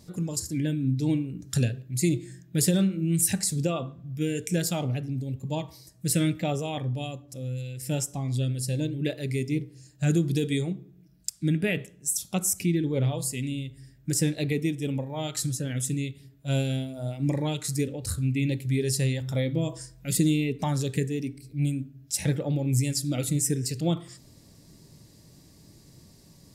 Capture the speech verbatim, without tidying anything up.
كل ما غتخدم على مدن قلال فهمتيني. مثلا ننصحك تبدا بثلاثه اربعه المدن الكبار، مثلا كازا، الرباط، فاس، طنجه مثلا، ولا اكادير. هادو بدا بهم، من بعد تبقى تسكيلي الوير هاوس. يعني مثلا اكادير ديال مراكش، مثلا عاوتاني آه مراكش ديال اوتخ مدينه كبيره حتى هي قريبه، عاوتاني طنجه كذلك. منين تحرك الامور مزيان تما عاوتاني سير لتطوان.